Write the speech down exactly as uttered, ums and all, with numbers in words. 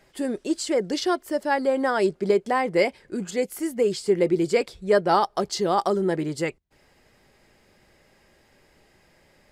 Tüm iç ve dış hat seferlerine ait biletler de ücretsiz değiştirilebilecek ya da açığa alınabilecek.